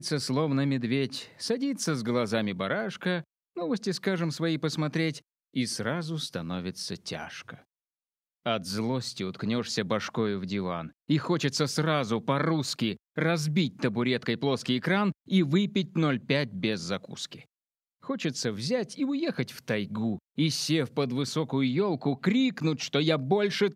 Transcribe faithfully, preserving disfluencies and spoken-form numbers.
словно медведь, садится с глазами барашка, новости, скажем, свои посмотреть, и сразу становится тяжко. От злости уткнешься башкою в диван, и хочется сразу по-русски разбить табуреткой плоский экран и выпить ноль пять без закуски. Хочется взять и уехать в тайгу, и, сев под высокую елку, крикнуть, что я больше